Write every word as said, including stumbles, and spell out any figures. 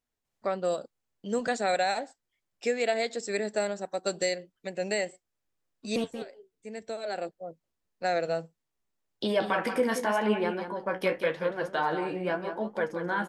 cuando nunca sabrás qué hubieras hecho si hubieras estado en los zapatos de él, ¿me entendés? Y Sí, eso tiene toda la razón, la verdad. y aparte que no estaba lidiando con cualquier persona, estaba lidiando con personas